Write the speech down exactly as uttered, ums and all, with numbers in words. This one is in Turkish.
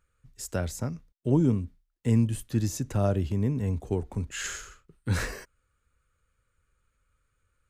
istersen. Oyun endüstrisi tarihinin en korkunç